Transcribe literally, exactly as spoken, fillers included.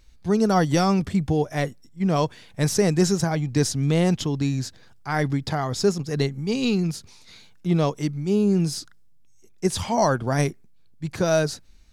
bringing our young people at, you know, and saying this is how you dismantle these ivory tower systems. And it means, you know, it means it's hard, right? Because